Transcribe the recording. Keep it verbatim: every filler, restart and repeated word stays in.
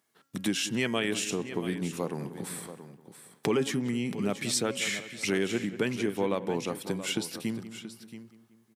gdyż nie ma jeszcze odpowiednich warunków. Polecił mi napisać, że jeżeli będzie wola Boża w tym wszystkim,